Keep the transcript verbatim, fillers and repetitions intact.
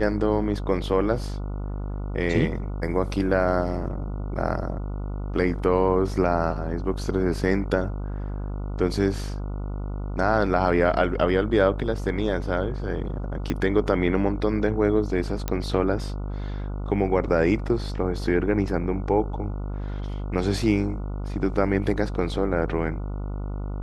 cambiando mis consolas. Eh, ¿Sí? Tengo aquí la, la Play dos, la Xbox trescientos sesenta. Entonces, nada, las había, al- había olvidado que las tenía, ¿sabes? Eh, aquí tengo también un montón de juegos de esas consolas como guardaditos. Los estoy organizando un poco. No sé si, si tú también tengas consola, Rubén.